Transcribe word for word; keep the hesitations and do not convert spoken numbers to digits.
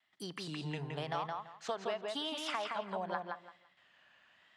อี พี หนึ่งเลยเนาะส่วนเว็บที่ใช้คำนวณหลัก